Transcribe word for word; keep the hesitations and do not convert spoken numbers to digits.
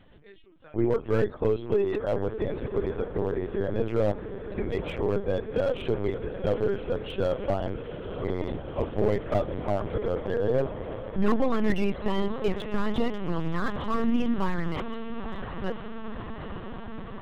we work very closely uh, with the Antiquities authorities here in Israel to make sure that uh, should we discover such uh, finds, we avoid causing harm to those areas. Noble Energy says its project will not harm the environment, but